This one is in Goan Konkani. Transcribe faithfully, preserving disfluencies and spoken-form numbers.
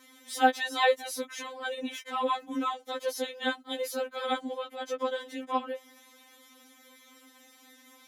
साचे जायचे सक्षम आणि निष्ठावान गुलामताच्या सैन्यात आणि सरकारात महत्वाचे पदांची पावले.